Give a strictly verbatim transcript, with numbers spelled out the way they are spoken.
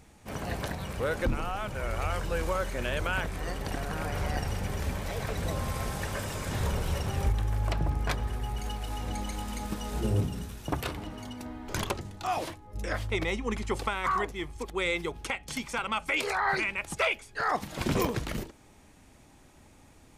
Working hard or hardly working, eh, Mac? Oh! Hey, man, you want to get your fine Corinthian footwear and your cat cheeks out of my face? Man, that stinks!